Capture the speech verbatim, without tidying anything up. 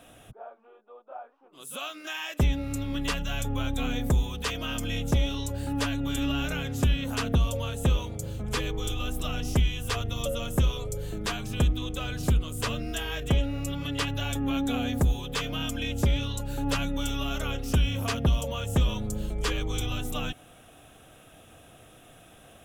Но сонный один, мне так по кайфу, дымом лечил. Так было раньше, о том о сём, где было слаще, за то за всё. Как же тут дальше? Но сонный один, мне так по кайфу, дымом лечил. Так было раньше, о том о сём, где было слаще.